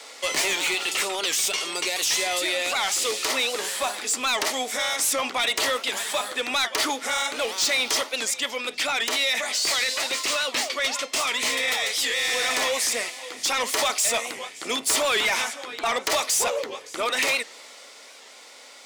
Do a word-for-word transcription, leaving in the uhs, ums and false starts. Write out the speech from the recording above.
Hit the corner, something I gotta show ya. Fire so clean, what the fuck is my roof? Somebody girl getting fucked in my coupe. No chain dripping, let's give them the Cartier. Right after the club, we praise the party here. Where the hoes at? Tryna fuck something. New toy, yeah. All the bucks up. Know the haters.